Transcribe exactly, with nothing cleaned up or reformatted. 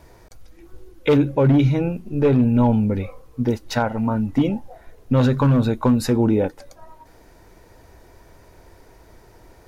El origen del nombre de Chamartín no se conoce con seguridad.